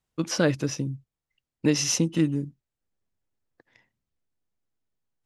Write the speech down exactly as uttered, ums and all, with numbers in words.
tudo certo, assim, nesse sentido.